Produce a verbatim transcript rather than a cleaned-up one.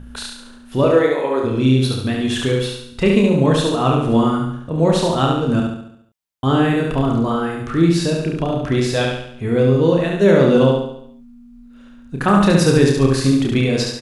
fluttering over the leaves of manuscripts, taking a morsel out of one, a morsel out of another, line upon line, precept upon precept, here a little and there a little. The contents of his book seemed to be as